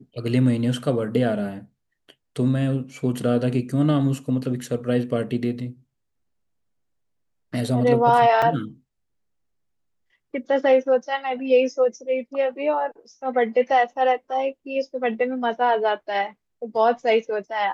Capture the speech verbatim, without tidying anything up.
अगले महीने उसका बर्थडे आ रहा है। तो मैं सोच रहा था कि क्यों ना हम उसको मतलब एक सरप्राइज पार्टी दे दें। ऐसा अरे मतलब कर वाह सकते हैं यार, ना। कितना सही सोचा है। मैं भी यही सोच रही थी अभी। और उसका बर्थडे तो ऐसा रहता है कि उसके बर्थडे में मजा आ जाता है। तो बहुत सही सोचा है।